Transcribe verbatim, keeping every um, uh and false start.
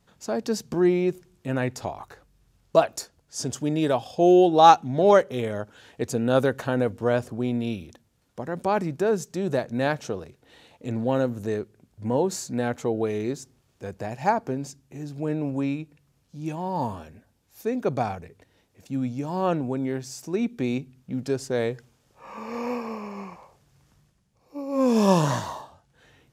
So I just breathe and I talk. But since we need a whole lot more air, it's another kind of breath we need. But our body does do that naturally. And one of the most natural ways that that happens is when we yawn. Think about it. If you yawn when you're sleepy, you just say,